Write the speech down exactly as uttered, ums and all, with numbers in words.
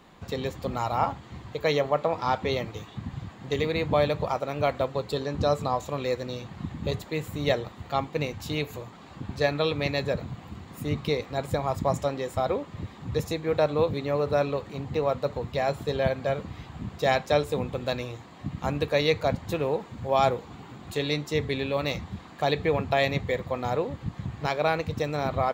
చెల్లిస్తున్నారా? ఇక ఇవ్వటం ఆపేయండి. డెలివరీ బాయ్లకు అదనంగా డబ్బు చెల్లించాల్సిన అవసరం లేదని HPCL company chief general manager CK Narasimha స్పష్టం చేశారు. డిస్ట్రిబ్యూటర్లు, వినియోగదారులు ఇంటి వద్దకు గ్యాస్ సిలిండర్ చేర్చాల్సి ఉంటుందని, అందుకయ్యే ఖర్చులు వారు చెల్లించే బిల్లులోనే కలిపి ఉంటాయని పేర్కొన్నారు. నగరానికి చెందిన రా